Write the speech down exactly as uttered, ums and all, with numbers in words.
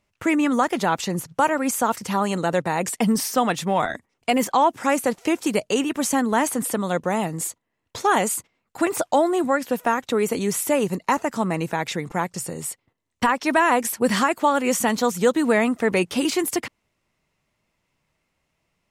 premium luggage options, buttery soft Italian leather bags, and so much more. And is all priced at fifty to eighty percent less than similar brands. Plus, Quince only works with factories that use safe and ethical manufacturing practices. Pack your bags with high-quality essentials you'll be wearing for vacations to come.